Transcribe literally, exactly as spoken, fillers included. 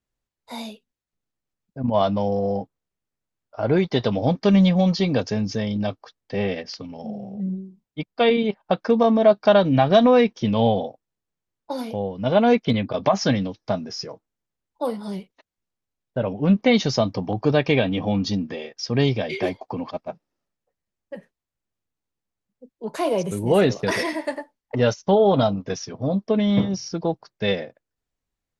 はい。でもあの、歩いてても本当に日本人が全然いなくて、そうん、の、うん。一回白馬村から長野駅の、はい。こう長野駅に行くからバスに乗ったんですよ。はい、はい。だからもう運転手さんと僕だけが日本人で、それ以外外国の方。もう海外ですすね、それは。ごいですよね。いや、そうなんですよ。本当にすごくて。